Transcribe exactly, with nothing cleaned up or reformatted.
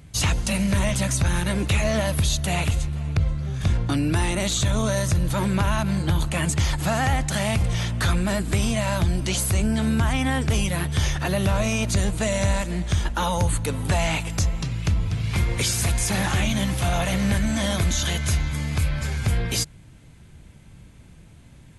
Ich hab den Alltagswahn im Keller versteckt und meine Schuhe sind vom Abend noch ganz verdreckt. Komme wieder und ich singe meine Lieder, alle Leute werden aufgeweckt. Ich setze einen vor den anderen Schritt.